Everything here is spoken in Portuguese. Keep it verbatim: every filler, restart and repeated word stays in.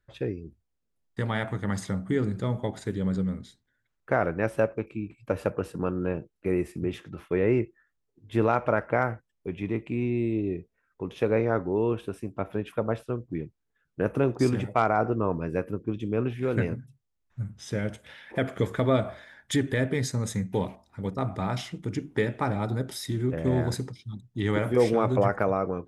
aí. Tem uma época que é mais tranquilo, então qual que seria mais ou menos? Cara, nessa época que, que tá se aproximando, né? Que é esse mês que tu foi aí, de lá pra cá, eu diria que quando chegar em agosto, assim, pra frente fica mais tranquilo. Não é tranquilo de Certo. parado, não, mas é tranquilo de menos violento. Certo. É porque eu ficava de pé pensando assim, pô, a água tá baixa, tô de pé parado, não é possível que eu vou É. ser puxado. E eu Tu era viu alguma puxado de placa lá, alguma